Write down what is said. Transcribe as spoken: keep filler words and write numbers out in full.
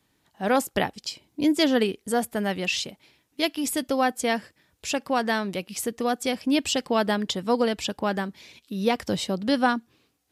rozprawić. Więc jeżeli zastanawiasz się, w jakich sytuacjach przekładam, w jakich sytuacjach nie przekładam, czy w ogóle przekładam i jak to się odbywa,